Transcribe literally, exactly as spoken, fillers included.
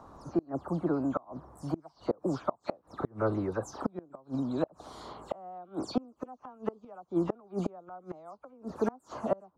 på grund av diverse orsaker. På grund av livet. På grund av livet. Eh, internet händer hela tiden och vi delar med oss av internet rätt